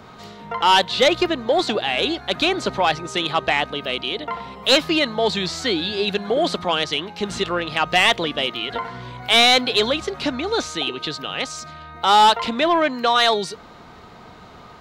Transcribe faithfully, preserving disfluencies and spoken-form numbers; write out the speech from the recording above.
Uh, Jacob and Mozu A, again surprising seeing how badly they did. Effie and Mozu C, even more surprising considering how badly they did. And Elite and Camilla C, which is nice. Uh, Camilla and Niles